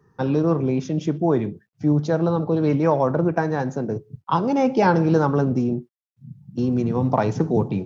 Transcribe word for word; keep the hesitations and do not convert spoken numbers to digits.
നല്ലൊരു റിലേഷൻഷിപ്പ് വരും, ഫ്യൂച്ചറിൽ നമുക്കൊരു വലിയ ഓർഡർ കിട്ടാൻ ചാൻസ് ഉണ്ട്. അങ്ങനെയൊക്കെ ആണെങ്കിൽ നമ്മൾ എന്ത് ചെയ്യും? ഈ മിനിമം പ്രൈസ് കോട്ട് ചെയ്യും.